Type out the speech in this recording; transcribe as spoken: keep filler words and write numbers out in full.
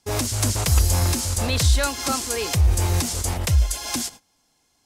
Mission complete.